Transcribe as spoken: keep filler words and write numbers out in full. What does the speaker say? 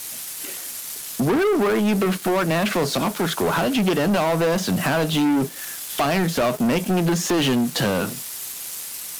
Where were you before Nashville Software School? How did you get into all this, and how did you find yourself making a decision to